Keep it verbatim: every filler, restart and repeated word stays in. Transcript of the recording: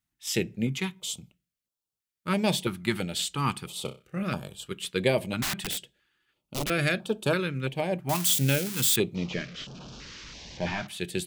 Sidney Jackson. I must have given a start of surprise, which the governor noticed, and I had to tell him that I had once known a Sidney Jackson. Perhaps it is